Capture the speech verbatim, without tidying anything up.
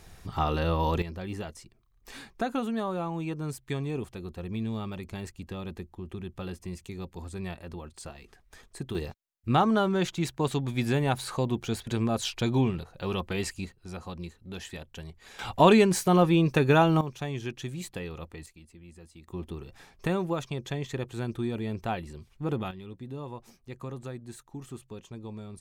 ale o orientalizacji. Tak rozumiał ją jeden z pionierów tego terminu, amerykański teoretyk kultury palestyńskiego pochodzenia Edward Said. Cytuję. Mam na myśli sposób widzenia wschodu przez pryzmat szczególnych, europejskich, zachodnich doświadczeń. Orient stanowi integralną część rzeczywistej europejskiej cywilizacji i kultury. Tę właśnie część reprezentuje orientalizm, werbalnie lub ideowo, jako rodzaj dyskursu społecznego mający